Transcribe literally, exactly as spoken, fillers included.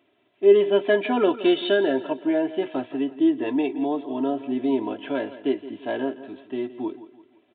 It is the central location and comprehensive facilities that make most owners living in mature estates decided to stay put.